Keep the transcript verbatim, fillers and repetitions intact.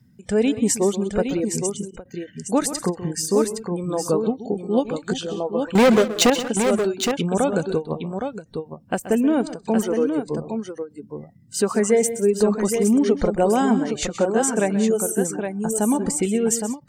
Творить несложные потребности. Горсть крупной соли, немного луку, ломтик ржаного хлеба, чашка с водой, и мура готова. Остальное в таком же роде было. Все хозяйство и дом после мужа продала она еще когда сохранила сына, а сама поселилась